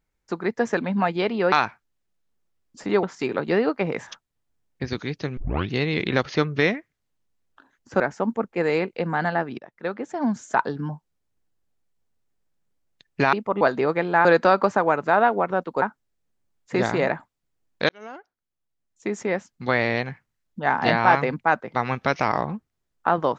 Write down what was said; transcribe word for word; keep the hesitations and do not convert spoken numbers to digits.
Jesucristo es el mismo ayer y hoy, A. sí, yo los siglos. Yo digo que es esa. Jesucristo el mismo ayer y, y la opción B. Su corazón porque de él emana la vida. Creo que ese es un salmo. La Y por lo cual digo que es la. Sobre toda cosa guardada, guarda tu corazón. Sí, sí ya. era. ¿Era la? Sí, sí es. Bueno, Ya, empate, ya empate. vamos empatados. A dos.